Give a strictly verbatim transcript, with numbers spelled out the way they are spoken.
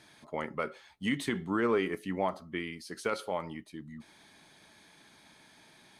point. But YouTube really, if you want to be successful on YouTube, you